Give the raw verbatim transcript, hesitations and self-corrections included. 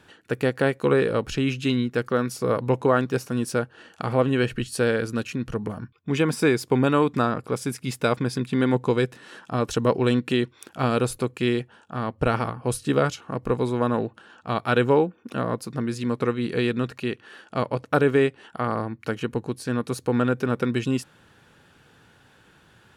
tak jakékoliv přejíždění, takhle blokování té stanice a hlavně ve špičce je značný problém. Můžeme si vzpomenout na klasický stav, myslím tím mimo covid, a třeba u linky a Roztoky a Praha Hostivař a provozovanou a Arrivou, a co tam jezdí motorové jednotky a od Arrivy, a takže pokud si na to vzpomenete na ten běžný